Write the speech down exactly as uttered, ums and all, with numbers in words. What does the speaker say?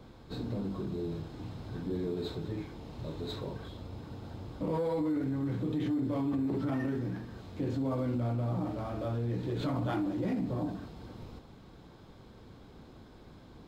Simpatico del diario de Scottish, of the Scots. Oh, le Scottish ne parlent de l'autre que soit la la la la cent ans, rien, bon.